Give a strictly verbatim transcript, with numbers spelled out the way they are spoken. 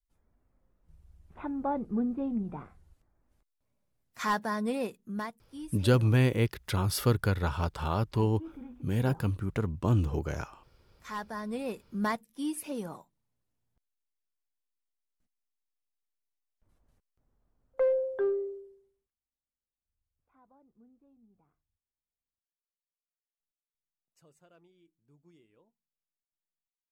삼 번 문제입니다. जब मैं एक ट्रांसफर कर रहा था तो मेरा कंप्यूटर बंद हो गया। 가방을 맡기세요. 사 번 문제입니다. 저 사람이 누구예요?